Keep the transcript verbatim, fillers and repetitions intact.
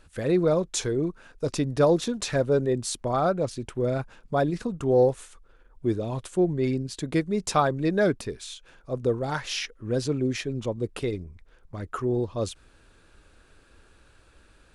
Very well, too, that indulgent heaven inspired, as it were, my little dwarf with artful means to give me timely notice of the rash resolutions of the king, my cruel husband.